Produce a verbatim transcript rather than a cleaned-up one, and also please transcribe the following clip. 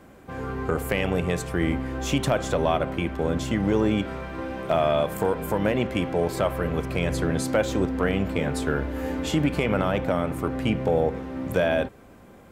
Her family history, she touched a lot of people, and she really, uh, for, for many people suffering with cancer, and especially with brain cancer, she became an icon for people that